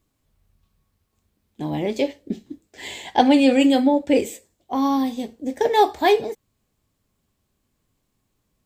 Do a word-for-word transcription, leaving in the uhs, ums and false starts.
No allergy. And when you ring them up, it's, oh, you, they've got no appointments.